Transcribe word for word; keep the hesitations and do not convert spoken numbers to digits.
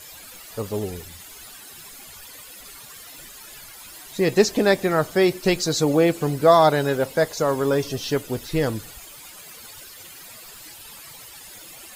of the Lord. See, a disconnect in our faith takes us away from God, and it affects our relationship with Him.